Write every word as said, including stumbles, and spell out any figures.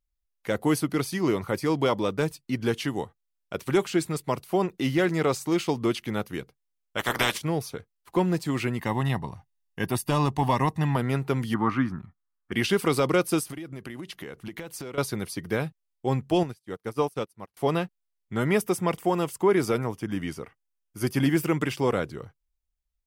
Какой суперсилой он хотел бы обладать и для чего? Отвлекшись на смартфон, Эйяль не расслышал дочкин ответ. А когда очнулся, в комнате уже никого не было. Это стало поворотным моментом в его жизни. Решив разобраться с вредной привычкой отвлекаться раз и навсегда, он полностью отказался от смартфона, но место смартфона вскоре занял телевизор. За телевизором пришло радио.